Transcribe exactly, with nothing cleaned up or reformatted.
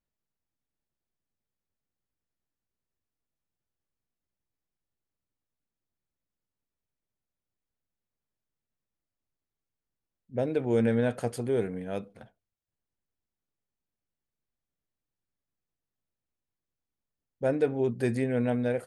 Ben de bu önemine katılıyorum ya. Ben de bu dediğin önemlere